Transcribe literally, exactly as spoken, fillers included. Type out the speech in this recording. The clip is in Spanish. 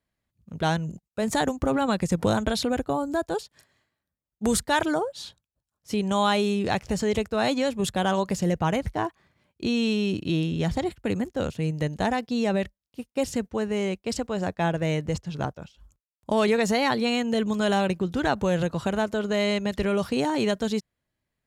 En plan, pensar un problema que se puedan resolver con datos, buscarlos, si no hay acceso directo a ellos, buscar algo que se le parezca y, y hacer experimentos e intentar aquí a ver qué, qué, se, puede, qué se puede sacar de, de estos datos. O yo qué sé, alguien del mundo de la agricultura, pues recoger datos de meteorología y datos